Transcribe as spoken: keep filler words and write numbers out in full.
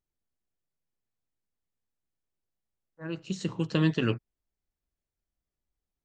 Claro, es que eso es justamente lo